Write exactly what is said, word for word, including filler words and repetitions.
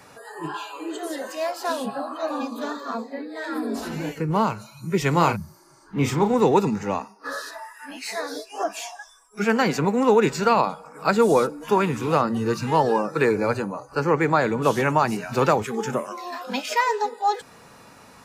助理，今天上午工作没做好，被骂了。被骂了？被谁骂了？你什么工作？我怎么知道？没事，过去。不是，那你什么工作我得知道啊！而且我作为你组长，你的情况我不得了解吗？再说了，被骂也轮不到别人骂你，走，带我去舞池找。没事，都过去。